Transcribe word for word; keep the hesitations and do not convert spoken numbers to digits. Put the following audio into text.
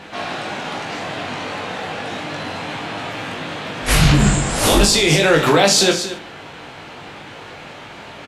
I want to see a hitter aggressive.